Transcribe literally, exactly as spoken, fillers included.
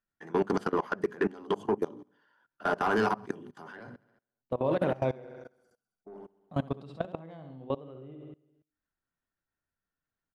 يعني ممكن مثلا لو حد كلمنا يلا نخرج يلا آه تعالى نلعب يلا فاهم حاجه؟ طب اقول لك على حاجه، انا كنت سمعت حاجه عن المبادره دي